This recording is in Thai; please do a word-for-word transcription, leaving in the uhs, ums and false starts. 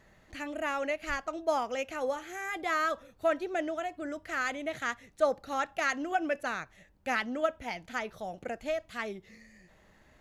ทางเรานะคะต้องบอกเลยค่ะว่าห้าดาวคนที่มานวดให้คุณลูกค้านี่นะคะจบคอร์สการนวดมาจากการนวดแผนไทยของประเทศไทย